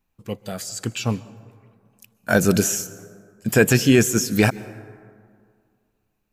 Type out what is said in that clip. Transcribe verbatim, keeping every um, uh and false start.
Block darfst. Das gibt es schon. Also das tatsächlich ist es, wir